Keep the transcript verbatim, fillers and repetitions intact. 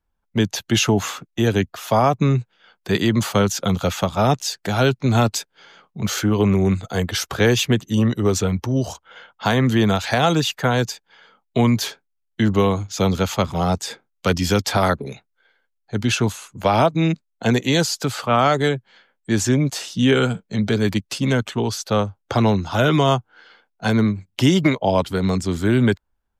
mit Bischof Erik Faden, der ebenfalls ein Referat gehalten hat, und führe nun ein Gespräch mit ihm über sein Buch Heimweh nach Herrlichkeit und über sein Referat bei dieser Tagung. Herr Bischof Waden, eine erste Frage. Wir sind hier im Benediktinerkloster Pannonhalma, einem Gegenort, wenn man so will, mit